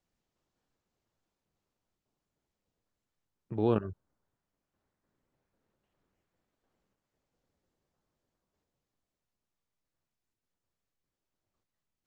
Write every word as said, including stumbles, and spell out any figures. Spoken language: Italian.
Buono.